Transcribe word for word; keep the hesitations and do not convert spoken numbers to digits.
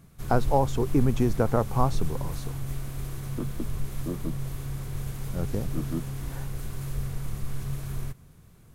as also images that are possible also. Mm-hmm. Okay? Mm-hmm.